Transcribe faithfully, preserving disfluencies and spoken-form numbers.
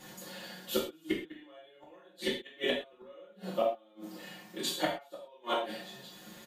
So this is going to be my new horn. It's going to get me down the road. Um, it's past all of my